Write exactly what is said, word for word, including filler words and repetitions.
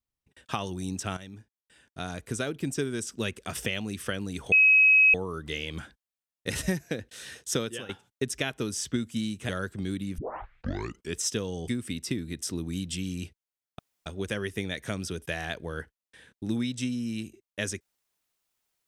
Halloween time, because uh, I would consider this like a family-friendly horror, horror game. So it's yeah. like it's got those spooky, dark, moody. It's still goofy too. It's Luigi uh, with everything that comes with that. Where Luigi as a